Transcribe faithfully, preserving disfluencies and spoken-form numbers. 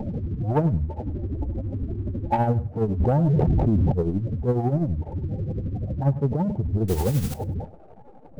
rent. I forgot to pay the rent. I forgot to pay the rent.